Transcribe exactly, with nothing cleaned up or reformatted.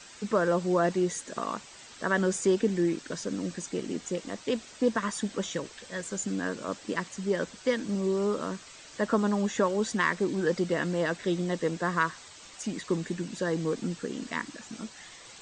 eller hurtigst, og der var noget sækkeløb og sådan nogle forskellige ting, og det, det er bare super sjovt, altså sådan at, at blive aktiveret på den måde, og der kommer nogle sjove snakke ud af det der med at grine af dem, der har ti skumfiduser i munden på en gang og sådan noget.